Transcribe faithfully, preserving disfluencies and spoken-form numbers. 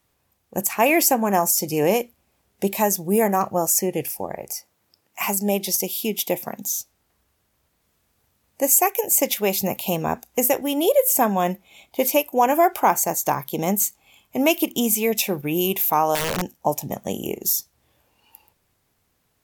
Let's hire someone else to do it because we are not well suited for it. It has made just a huge difference. The second situation that came up is that we needed someone to take one of our process documents and make it easier to read, follow, and ultimately use.